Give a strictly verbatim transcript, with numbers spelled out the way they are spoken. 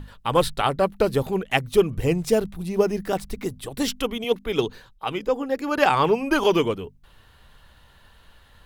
আমার স্টার্টআপটা যখন একজন ভেঞ্চার পুঁজিবাদীর কাছ থেকে যথেষ্ট বিনিয়োগ পেল, আমি তখন একেবারে আনন্দে গদগদ।